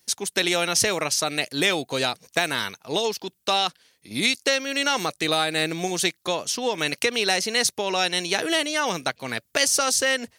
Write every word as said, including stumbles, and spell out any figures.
Keskustelijoina seurassanne leukoja tänään louskuttaa Y T-myynnin ammattilainen, muusikko, Suomen kemiläisin espoolainen ja yleinen jauhantakone Pessasen